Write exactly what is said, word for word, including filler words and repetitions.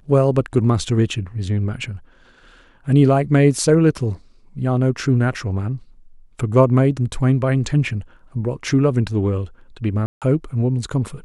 "Well, but good Master Richard," resumed Matcham, "an ye like maids so little, ye are no true natural man. For God made them twain by intention, and brought true love into the world, to be man's hope and woman's comfort.